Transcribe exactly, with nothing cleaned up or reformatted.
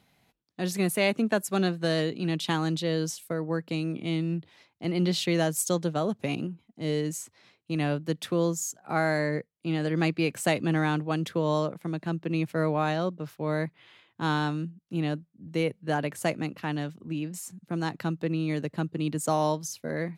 I was just going to say, I think that's one of the, you know, challenges for working in an industry that's still developing is, you know, the tools are, you know, there might be excitement around one tool from a company for a while before, um, you know, they, that excitement kind of leaves from that company or the company dissolves for